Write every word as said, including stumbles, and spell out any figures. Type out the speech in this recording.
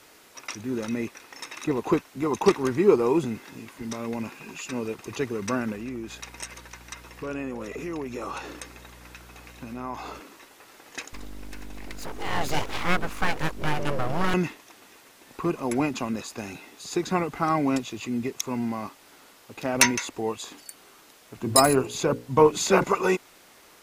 to do that. I may give a quick give a quick review of those, and if anybody want to just know the particular brand I use. But anyway, here we go. And now, so there's that Harbor Freight upgrade number one. Put a winch on this thing. six hundred pound winch that you can get from uh, Academy Sports. You have to buy your sep boat separately.